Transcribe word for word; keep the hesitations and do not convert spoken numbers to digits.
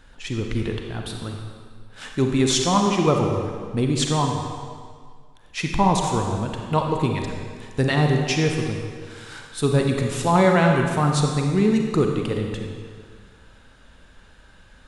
she repeated absently. You'll be as strong as you ever were, maybe stronger. She paused for a moment, not looking at him, then added cheerfully, so that you can fly around and find something really good to get into.